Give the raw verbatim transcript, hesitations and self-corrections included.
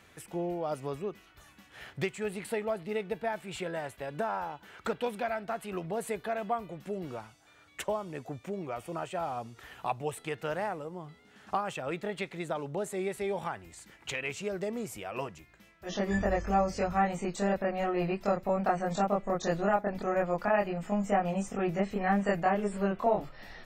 Cu ați văzut? Deci eu zic să-i luați direct de pe afișele astea. Da, că toți garantații lui Băse care bani cu punga. Doamne, cu punga, sună așa a boschetăreală, mă. Așa, îi trece criza lui Băse, iese Iohannis. Cere și el demisia, logic. Președintele Claus Iohannis îi cere premierului Victor Ponta să înceapă procedura pentru revocarea din funcția ministrului de finanțe Darius Vâlcov.